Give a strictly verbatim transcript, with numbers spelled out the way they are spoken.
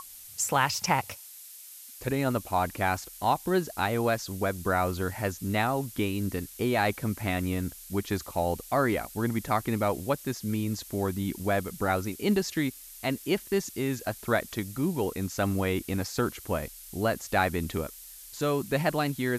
slash tech. Today on the podcast, Opera's iOS web browser has now gained an A I companion, which is called Aria. We're going to be talking about what this means for the web browsing industry and if this is a threat to Google in some way in a search play. Let's dive into it. So the headline here